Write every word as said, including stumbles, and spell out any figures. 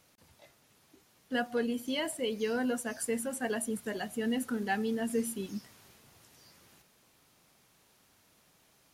La policía selló los accesos a las instalaciones con láminas de zinc.